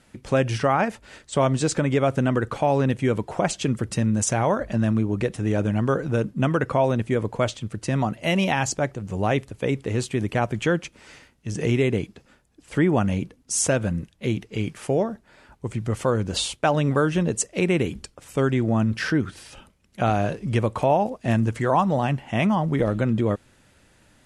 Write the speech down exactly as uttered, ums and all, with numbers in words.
pledge drive. So I'm just going to give out the number to call in if you have a question for Tim this hour, and then we will get to the other number. The number to call in if you have a question for Tim on any aspect of the life, the faith, the history of the Catholic Church is eight eight eight, three one eight, seven eight eight four. Or if you prefer the spelling version, it's eight eight eight, three one, truth. Uh, give a call, and if you're on the line, hang on. We are going to do our